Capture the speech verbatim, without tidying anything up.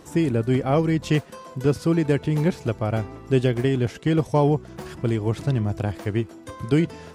سي له دوی اوري چې د سولې د ټینګښت لپاره د جګړې له ښکېلو خواوو خپلې غوښتنې مطرح کوي. دوی